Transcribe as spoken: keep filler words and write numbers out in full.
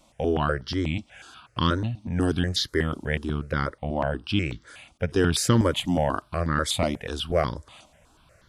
org, on northern spirit radio dot org. But there is so much more on our site as well.